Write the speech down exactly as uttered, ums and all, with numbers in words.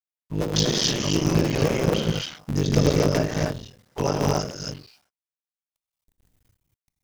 l'accés interior des de la batalla clavada.